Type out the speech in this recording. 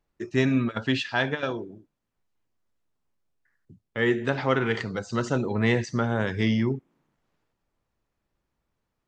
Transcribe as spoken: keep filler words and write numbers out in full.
دقيقتين مفيش حاجة و... هي ده الحوار الرخم. بس مثلا أغنية اسمها هيو